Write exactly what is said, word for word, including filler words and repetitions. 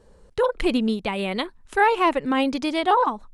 Don't pity me, Diana, for I haven't minded it at all.